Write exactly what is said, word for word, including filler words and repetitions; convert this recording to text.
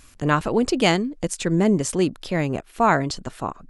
Then off it went again, its tremendous leap carrying it far into the fog.